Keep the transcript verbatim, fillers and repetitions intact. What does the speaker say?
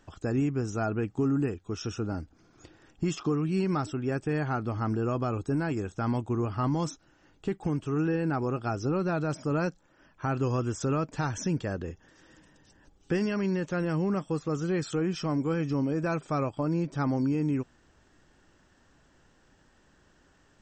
باختری به ضربه گلوله کشته شدند. هیچ گروهی مسئولیت هر دو حمله را بر عهده نگرفت، اما گروه حماس که کنترل نوار غزه را در دست دارد هر دو حادثه را تحسین کرده. بنیامین نتانیاهو نخست وزیر اسرائیل شامگاه جمعه در فراخوانی تمامی نیرو